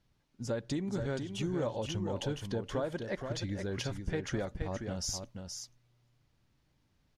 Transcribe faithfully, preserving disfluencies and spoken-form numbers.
Seitdem gehört Seitdem Dura gehört Automotive, Automotive der Private Equity Gesellschaft Patriarch Partners.